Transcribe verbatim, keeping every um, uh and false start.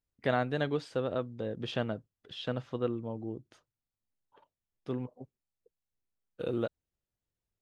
كان عندنا جثة بقى ب- بشنب، الشنب فضل موجود طول ما لا.